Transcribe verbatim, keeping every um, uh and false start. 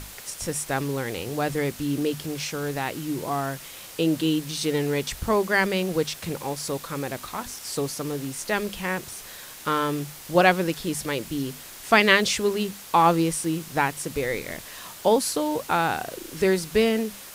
to STEM learning, whether it be making sure that you are engaged in enriched programming, which can also come at a cost. So some of these STEM camps, um, whatever the case might be. Financially, obviously, that's a barrier. Also, uh, there's been